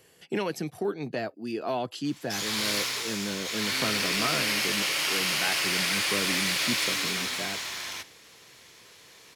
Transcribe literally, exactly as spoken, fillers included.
You know, it's important that we all keep that in the in the in the front of our mind, and or in the back of the mind, wherever you keep something like that.